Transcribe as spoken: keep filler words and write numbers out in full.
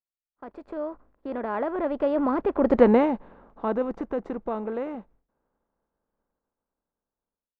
அச்சச்சோ, என்னோட அளவு ரவிக்கையை மாத்தி கொடுத்துட்டேனே, அதை வச்சு தச்சிருப்பாங்களே.